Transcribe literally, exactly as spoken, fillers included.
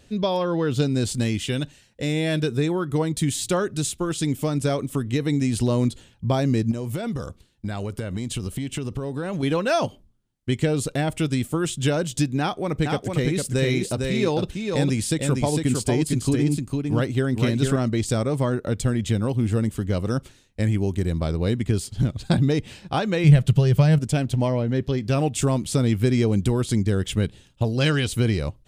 borrowers in this nation, and they were going to start dispersing funds out and forgiving these loans by mid-November. Now, what that means for the future of the program, we don't know. Because after the first judge did not want to pick, up the, case, up the they, case, they appealed, appealed, and the six and Republican, the six Republican states, including, states, including right here in right Kansas, here. where I'm based out of, our Attorney General, who's running for governor, and he will get in, by the way, because I may I may have to play, if I have the time tomorrow, I may play Donald Trump sent a video endorsing Derek Schmidt. Hilarious video.